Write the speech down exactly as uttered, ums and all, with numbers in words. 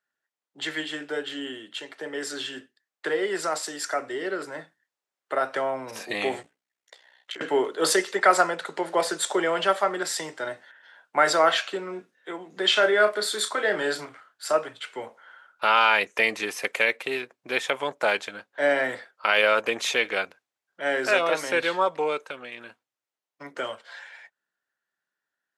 dividida de... Tinha que ter mesas de três a seis cadeiras, né? Pra ter um... um povo... Tipo, eu sei que tem casamento que o povo gosta de escolher onde a família senta, né? Mas eu acho que não, eu deixaria a pessoa escolher mesmo, sabe? Tipo... Ah, entendi. Você quer que deixe à vontade, né? É. Aí a ordem de chegada. É, exatamente. É, seria uma boa também, né? Então...